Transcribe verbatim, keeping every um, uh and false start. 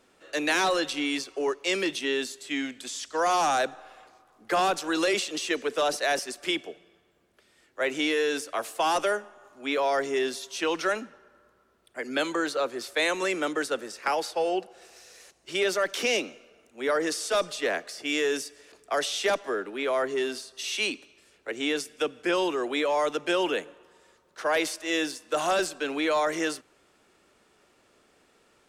analogies or images to describe God's relationship with us as his people, right? He is our Father. We are his children, right? Members of his family, members of his household. He is our king. We are his subjects. He is our shepherd. We are his sheep, right? He is the builder. We are the building. Christ is the husband. We are his